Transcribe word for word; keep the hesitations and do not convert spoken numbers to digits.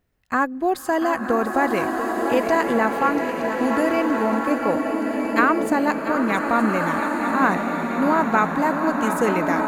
ᱟᱠᱵᱚᱨ ᱥᱟᱞᱟᱜ ᱫᱚᱨᱵᱟᱨ ᱨᱮ ᱮᱴᱟᱜ ᱞᱟᱯᱷᱟᱝ ᱦᱩᱫᱟᱹ ᱨᱮᱱ ᱜᱚᱢᱠᱮ ᱠᱚ ᱟᱢ ᱥᱟᱞᱟᱜ ᱠᱚ ᱧᱟᱯᱟᱢ ᱞᱮᱱᱟ ᱟᱨ ᱱᱚᱣᱟ ᱵᱟᱯᱞᱟ ᱠᱚ ᱫᱤᱥᱟᱹ ᱞᱮᱫᱟ ᱾